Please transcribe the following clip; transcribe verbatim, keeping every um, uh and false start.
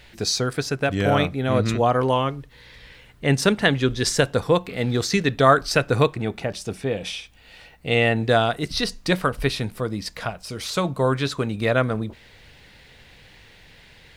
the surface at that yeah. point, you know, mm-hmm. it's waterlogged. And sometimes you'll just set the hook and you'll see the dart set the hook and you'll catch the fish. And uh, it's just different fishing for these cuts. They're so gorgeous when you get them. And we